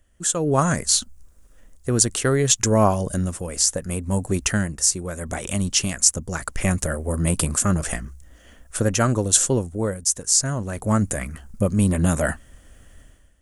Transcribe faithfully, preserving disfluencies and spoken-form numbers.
So wise. There was a curious drawl in the voice that made Mowgli turn to see whether by any chance the Black Panther were making fun of him, for the jungle is full of words that sound like one thing but mean another.